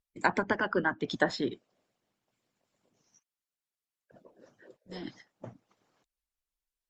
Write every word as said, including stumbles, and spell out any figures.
暖かくなってきたし。ね。